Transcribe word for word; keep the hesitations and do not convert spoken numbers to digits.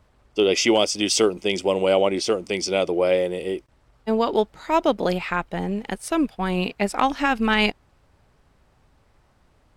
So like she wants to do certain things one way, I want to do certain things another way, and it. And what will probably happen at some point is I'll have my